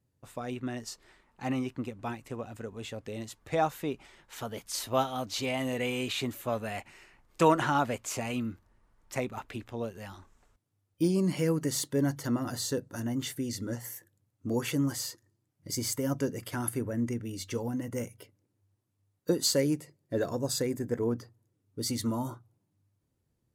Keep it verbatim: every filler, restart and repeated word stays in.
five minutes, and then you can get back to whatever it was you're doing. It's perfect for the Twitter generation, for the don't have a time type of people out there. Ian held the spoon of tomato soup an inch from his mouth, motionless, as he stared out the cafe window with his jaw on the deck. Outside, at the other side of the road, was his ma.